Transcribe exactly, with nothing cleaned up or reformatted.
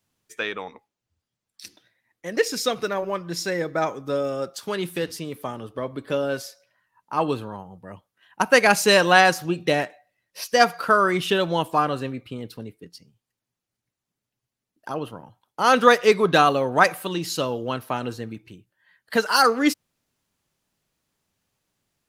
stayed on them. And this is something I wanted to say about the twenty fifteen finals, bro, because I was wrong, bro. I think I said last week that Steph Curry should have won finals M V P in twenty fifteen. I was wrong. Andre Iguodala, rightfully so, won finals M V P. Because I recently